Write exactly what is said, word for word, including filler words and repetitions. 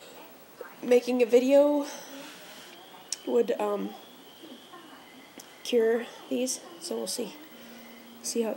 making a video would um, cure these, so we'll see see how